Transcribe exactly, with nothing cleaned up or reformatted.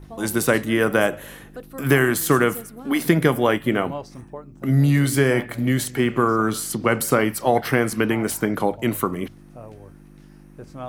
is this idea that there's sort of, we think of like, you know, music, newspapers, websites, all transmitting this thing called information.